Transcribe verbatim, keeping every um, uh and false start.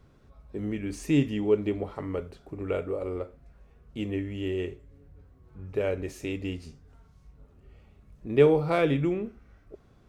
miɗo seedi wonde Muhammad ko nulaɗo Allah ina wiye dande seedeji nde o haali ɗum